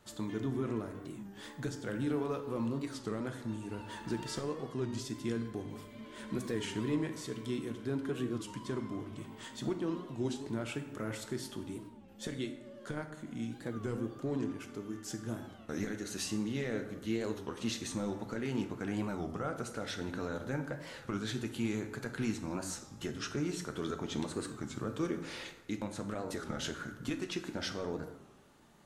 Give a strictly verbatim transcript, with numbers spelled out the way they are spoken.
В двадцатом году в Ирландии. Гастролировала во многих странах мира, записала около десяти альбомов. В настоящее время Сергей Эрденко живет в Петербурге. Сегодня он гость нашей пражской студии. Сергей, как и когда вы поняли, что вы цыган? Я родился в семье, где вот практически с моего поколения и поколения моего брата, старшего Николая Эрденко, произошли такие катаклизмы. У нас дедушка есть, который закончил Московскую консерваторию, и он собрал тех наших деточек нашего рода